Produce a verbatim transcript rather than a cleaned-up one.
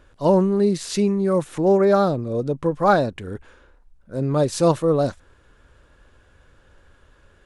Only Signor Floriano, the proprietor, and myself are left.